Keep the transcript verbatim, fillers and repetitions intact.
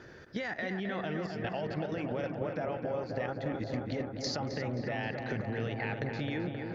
Yeah, and you know, and listen, ultimately what, what that all boils down to is you get something that could really happen to you.